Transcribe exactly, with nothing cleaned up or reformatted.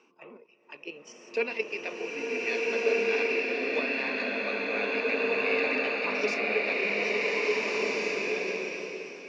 ano, eh, against So nakikita po ninyo yan, madam, na wala ng pagbabalik ang mangyayari at posible talaga sa